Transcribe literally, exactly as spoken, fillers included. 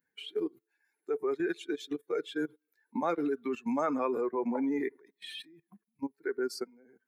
Tăvărece și îl face marele dușman al României. Păi și nu trebuie să ne